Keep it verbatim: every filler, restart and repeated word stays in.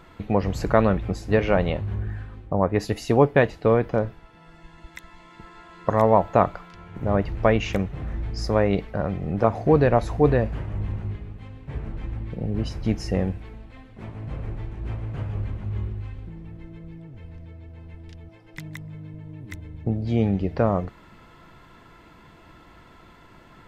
Можем сэкономить на содержании. Вот, если всего пять, то это провал. Так, давайте поищем свои э, доходы, расходы, инвестиции. Деньги, так.